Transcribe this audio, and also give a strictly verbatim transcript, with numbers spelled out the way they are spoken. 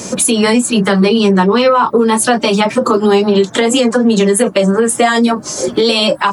subsidio distrital de vivienda nueva, una estrategia que con nueve mil trescientos millones de pesos este año le